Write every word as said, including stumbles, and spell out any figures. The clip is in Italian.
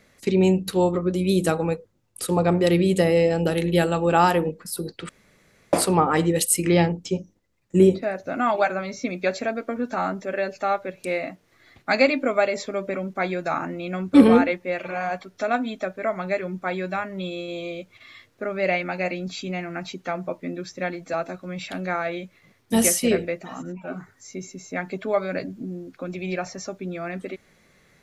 riferimento proprio di vita, come insomma cambiare vita e andare lì a lavorare con questo che tu insomma hai diversi clienti lì. Certo, no, guardami, sì, mi piacerebbe proprio tanto in realtà perché magari provare solo per un paio d'anni, non Mhm. provare per eh, tutta la vita, però magari un paio d'anni proverei magari in Cina, in una città un po' più industrializzata come Shanghai, mi Eh sì. piacerebbe tanto. Sì, sì, sì, anche tu avere- mh, condividi la stessa opinione per il...